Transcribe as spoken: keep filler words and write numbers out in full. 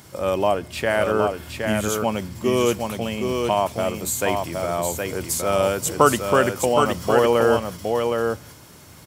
a lot of chatter. A lot of chatter. You just want a good, want clean a good, pop clean out of the safety valve. Safety it's, valve. Uh, it's, it's pretty uh, critical, it's pretty on, a critical on a boiler.